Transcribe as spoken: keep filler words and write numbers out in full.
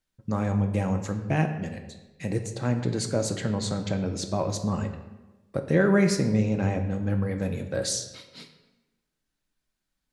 Niall McGowan from Bat Minute, and it's time to discuss Eternal Sunshine of the Spotless Mind. But they're erasing me, and I have no memory of any of this.